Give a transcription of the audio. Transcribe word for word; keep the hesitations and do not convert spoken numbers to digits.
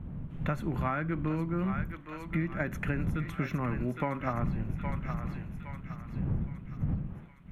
Das Uralgebirge, das Uralgebirge gilt als Grenze zwischen Europa und Asien.